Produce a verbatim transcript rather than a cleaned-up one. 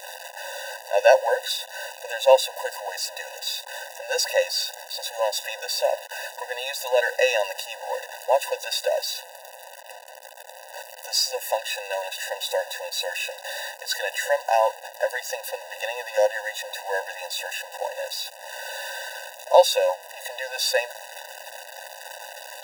Now that works, but there's also quicker ways to do this. In this case, since we want to speed this up, we're going to use the letter A on the keyboard. Watch what this does. This is a function known as trim start to insertion. It's going to trim out everything from the beginning of the audio region to wherever the insertion point is. Also, you can do the same